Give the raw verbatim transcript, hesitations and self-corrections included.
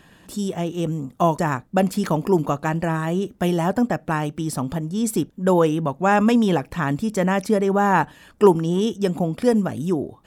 ที ไอ เอ็ม ออกจากบัญชีของกลุ่มก่อการร้ายไปแล้วตั้งแต่ปลายปีสองพันยี่สิบโดยบอกว่าไม่มีหลักฐานที่จะน่าเชื่อได้ว่ากลุ่มนี้ยังคงเคลื่อนไหวอยู่